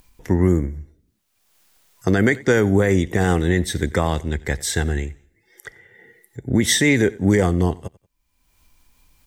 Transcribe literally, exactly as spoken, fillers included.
upper room. And they make their way down and into the Garden of Gethsemane. We see that we are not